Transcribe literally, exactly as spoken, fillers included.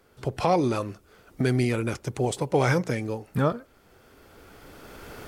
på pallen med mer än ett depåstopp. Och vad har hänt en gång? Ja.